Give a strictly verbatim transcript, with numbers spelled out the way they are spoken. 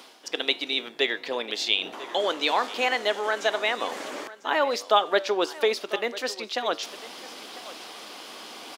It's going to make you an even bigger killing machine. Oh, and the arm cannon never runs out of ammo. I always thought Retro was faced with an interesting challenge.